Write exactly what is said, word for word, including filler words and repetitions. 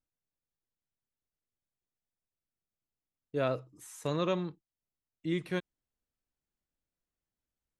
Ya sanırım ilk